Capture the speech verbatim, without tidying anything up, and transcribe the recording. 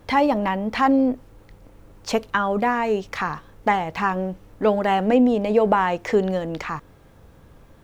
ถ้าอย่างนั้นท่านเช็คเอาท์ได้ค่ะแต่ทางโรงแรมไม่มีนโยบายคืนเงินค่ะ